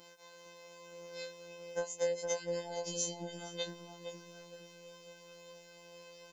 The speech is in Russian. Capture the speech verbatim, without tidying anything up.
Поставь таймер на десять минут.